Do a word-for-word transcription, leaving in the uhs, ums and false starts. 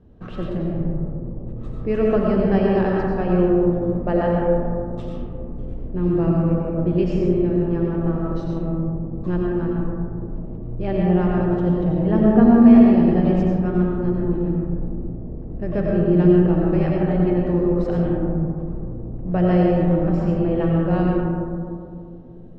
siya dyan. Pero pag yung tainga at saka yung balat ng baboy, bilis niya niya nga tapos ngat-ngat. Yan, hirapan siya dyan. Langgam kaya yan, dahil sa kangat-ngat niya. Kagabi, langgam, kaya pala hindi natulog sa ano, balay kasi may langgam.